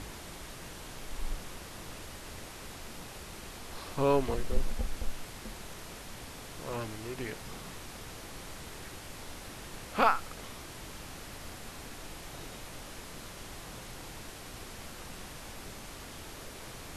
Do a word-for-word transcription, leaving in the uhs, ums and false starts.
Oh my god. I'm an idiot. Ha!